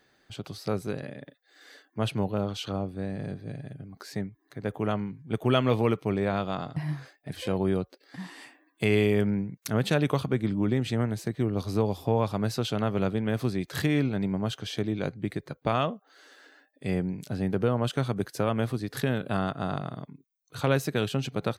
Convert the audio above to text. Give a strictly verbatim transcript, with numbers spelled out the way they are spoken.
מה שאת עושה זה ממש מעורר השראה ו- ומקסים, כדי כולם, לכולם לבוא לפה ליער האפשרויות. האמת שהיה לי כל כך בגלגולים, שאם אני אנסה כאילו לחזור אחורה חמש עשרה שנה ולהבין מאיפה זה התחיל, אני ממש קשה לי להדביק את הפער. אז אני אדבר ממש ככה בקצרה מאיפה זה התחיל. בכלל העסק הראשון שפתחתי